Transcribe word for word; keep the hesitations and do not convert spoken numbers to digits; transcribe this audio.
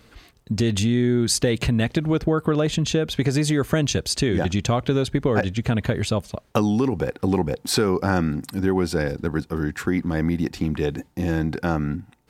Did you stay connected with work relationships? Because these are your friendships too. Yeah. Did you talk to those people, or I, did you kind of cut yourself off? A little bit, a little bit. So um, there was a there was a retreat my immediate team did, and um,